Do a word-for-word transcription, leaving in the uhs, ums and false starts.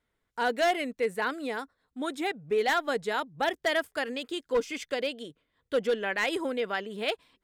اگر انتظامیہ مجھے بلا وجہ برطرف کرنے کی کوشش کرے گی تو جو لڑائی ہونے والی ہے